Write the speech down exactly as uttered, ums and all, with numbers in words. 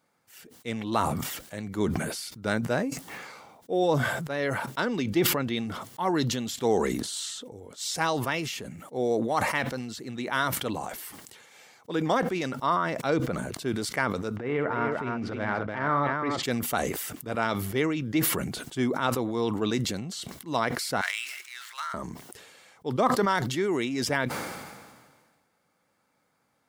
in love and goodness, don't they? Or they're only different in origin stories or salvation or what happens in the afterlife. Well, it might be an eye-opener to discover that there are things about our Christian faith that are very different to other world religions, like, say, Islam. Well, Doctor Mark Jury is our...